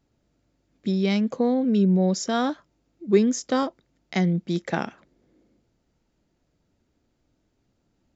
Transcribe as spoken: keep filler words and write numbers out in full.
Bianco Mimosa Wingstop and Bika